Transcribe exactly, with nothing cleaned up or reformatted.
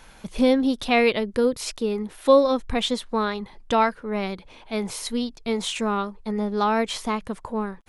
With him he carried a goat skin full of precious wine, dark red, and sweet and strong, and a large sack of corn.